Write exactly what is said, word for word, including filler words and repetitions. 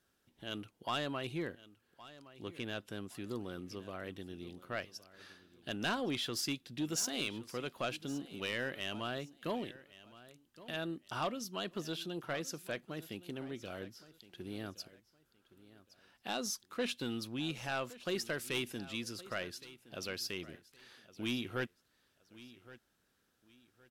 And why am I here? Looking at them through the lens of our identity in Christ. And now we shall seek to do the same for the question, where am I going? And how does my position in Christ affect my thinking in regards to the answer? As Christians, we have placed our faith in Jesus Christ as our Savior. We heard